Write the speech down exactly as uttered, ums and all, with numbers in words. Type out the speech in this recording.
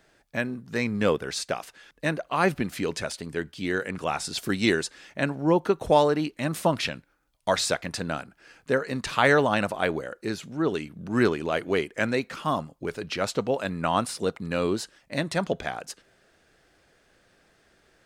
And they know their stuff. And I've been field testing their gear and glasses for years, and Roka quality and function are second to none. Their entire line of eyewear is really, really lightweight, and they come with adjustable and non-slip nose and temple pads.